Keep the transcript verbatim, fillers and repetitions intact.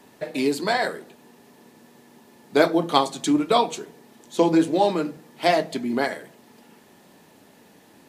is married. That would constitute adultery. So this woman had to be married.